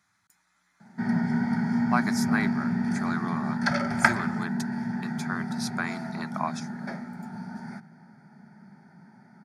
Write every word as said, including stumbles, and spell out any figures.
Like its neighbor, Charleroi, Zeeland went in turn to Spain and Austria.